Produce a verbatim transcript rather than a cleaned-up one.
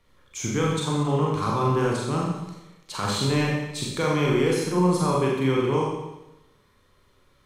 주변 참모는 다 반대하지만 자신의 직감에 의해 새로운 사업에 뛰어들어